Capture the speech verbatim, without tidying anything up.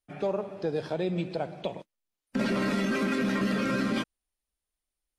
Te dejaré mi tractor.